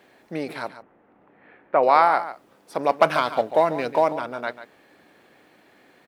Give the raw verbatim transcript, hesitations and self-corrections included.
มีครับแต่ว่าสำหรับปัญหาของก้อนเนื้อก้อนนั้นนะ